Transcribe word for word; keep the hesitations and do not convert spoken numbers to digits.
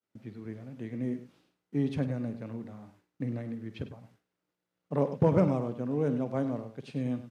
ပြည်သူတွေကလည်းဒီကနေ့အေးချမ်းချမ်းနဲ့ကျွန်တော်တို့ဒါနေနိုင်နေပြီဖြစ်ပါတယ်အဲ့တော့အပေါ်ဘက်မှာတော့ကျွန်တော်တို့ရဲ့မြောက်ပိုင်းမှာတော့ကချင်